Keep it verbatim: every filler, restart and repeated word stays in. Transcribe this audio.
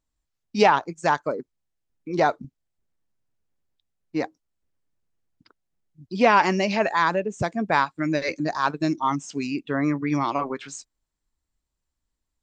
Yeah, exactly. Yep. Yeah. Yeah, and they had added a second bathroom. They, they added an ensuite during a remodel, which was